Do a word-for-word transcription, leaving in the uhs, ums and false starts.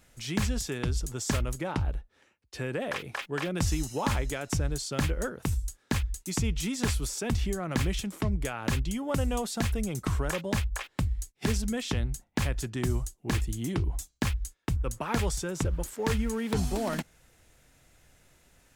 Jesus is the Son of God. Today, we're going to see why God sent his Son to earth. You see, Jesus was sent here on a mission from God, and do you want to know something incredible? His mission had to do with you. The Bible says that before you were even born,